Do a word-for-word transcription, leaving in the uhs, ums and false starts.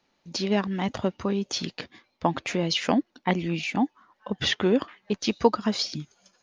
Divers maîtres poétiques: ponctuation, allusion, obscure et typographie.